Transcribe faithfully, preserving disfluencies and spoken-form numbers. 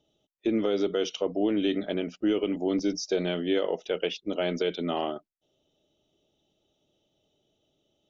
Hinweise bei Strabon legen einen früheren Wohnsitz der Nervier auf der rechten Rheinseite nahe.